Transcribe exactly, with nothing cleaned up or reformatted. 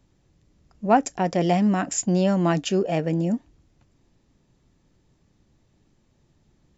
what are the landmarks near Maju Avenue?